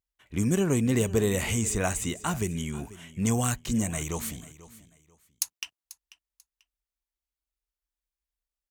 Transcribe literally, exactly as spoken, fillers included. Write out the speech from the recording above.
Liumiriro-inĩ rĩa mbere rĩa Haile Selassie Avenue nĩ wakinya Nairobi.